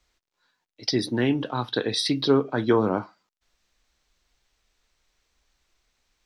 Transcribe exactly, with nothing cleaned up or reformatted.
It is named after Isidro Ayora.